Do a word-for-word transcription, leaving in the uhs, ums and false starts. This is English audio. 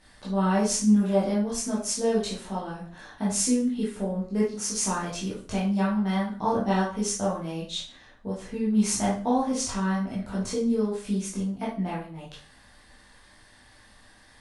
The wise Noureddin was not slow to follow, and soon he formed a little society of ten young men all about his own age, with whom he spent all his time in continual feasting and merry-making.